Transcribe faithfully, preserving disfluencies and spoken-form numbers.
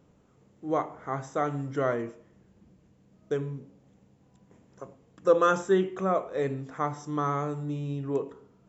Wak Hassan Drive Temasek Club and Tasmania Road